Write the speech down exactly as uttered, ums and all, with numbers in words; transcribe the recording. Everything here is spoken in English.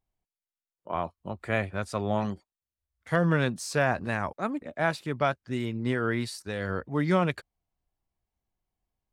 Wow. Okay. That's a long permanent sat now. Let me ask you about the Near East there. Were you on a